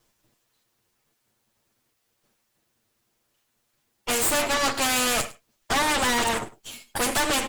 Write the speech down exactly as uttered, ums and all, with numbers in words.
Ese como que, hola, cuéntame